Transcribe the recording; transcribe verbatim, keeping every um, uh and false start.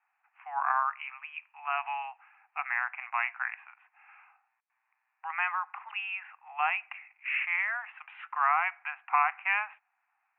for our elite level American bike races. Remember, please like, share, subscribe this podcast.